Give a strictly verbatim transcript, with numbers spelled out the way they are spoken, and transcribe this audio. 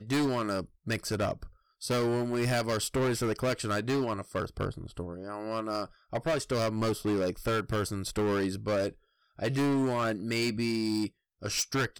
do want to mix it up. So when we have our stories of the collection, I do want a first-person story. I want to. I'll probably still have mostly like third-person stories, but I do want maybe a strict